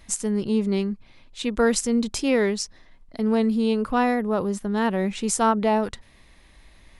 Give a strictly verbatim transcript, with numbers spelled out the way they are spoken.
In the evening, she burst into tears, and when he inquired what was the matter, she sobbed out,